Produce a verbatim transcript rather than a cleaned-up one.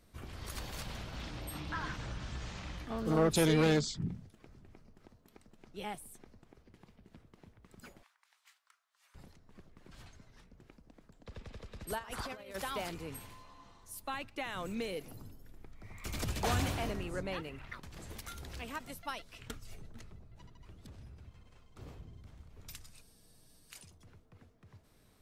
Oh, no, rotating rays. Yes. Last player standing. Spike down mid. One enemy remaining. I have the spike.